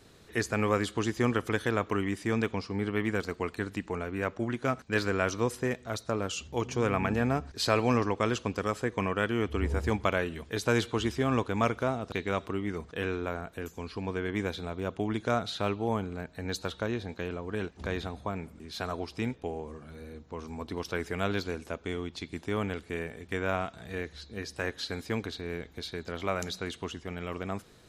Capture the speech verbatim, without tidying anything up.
esta nueva disposición refleje la prohibición de consumir bebidas de cualquier tipo en la vía pública desde las doce hasta las ocho de la mañana, salvo en los locales con terraza y con horario y autorización para ello. Esta disposición lo que marca que queda prohibido el, el consumo de bebidas en la vía pública, salvo en, la, en estas calles, en calle Laurel, calle San Juan y San Agustín, por, eh, por motivos tradicionales del tapeo y chiquiteo, en el que queda ex, esta exención que se, que se traslada en esta disposición en la ordenanza.